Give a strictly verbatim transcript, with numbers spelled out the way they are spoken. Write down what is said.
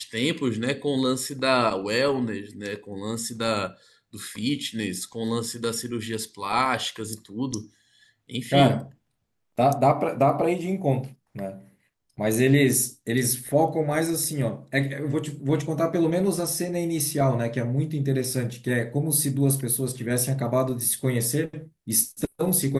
tempos, né, com o lance da wellness, né, com o lance da, do fitness, com o lance das cirurgias plásticas e tudo. Enfim, Cara, dá, dá pra, dá pra ir de encontro, né? Mas eles, eles focam mais assim, ó. É que eu vou te, vou te contar pelo menos a cena inicial, né? Que é muito interessante, que é como se duas pessoas tivessem acabado de se conhecer, estão se